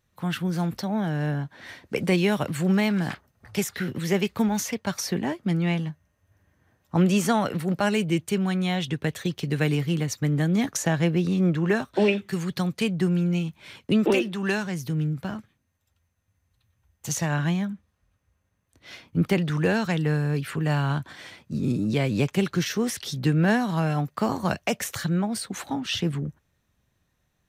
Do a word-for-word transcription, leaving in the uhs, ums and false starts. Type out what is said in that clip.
quand je vous entends. Euh... D'ailleurs, vous-même, qu'est-ce que vous avez commencé par cela, Emmanuel ? En me disant, vous me parlez des témoignages de Patrick et de Valérie la semaine dernière, que ça a réveillé une douleur oui. que vous tentez de dominer. Une oui. telle douleur, elle ne se domine pas. Ça ne sert à rien. Une telle douleur, elle, euh, il faut la, il y a, il y a quelque chose qui demeure encore extrêmement souffrant chez vous.